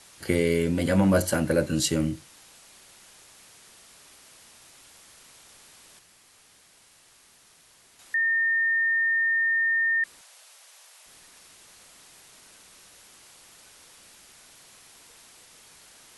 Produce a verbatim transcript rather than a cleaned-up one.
que me llaman bastante la atención.